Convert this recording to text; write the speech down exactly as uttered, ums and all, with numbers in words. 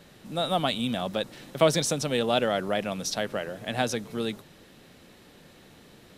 not, not my email, but if I was going to send somebody a letter, I'd write it on this typewriter, and it has a really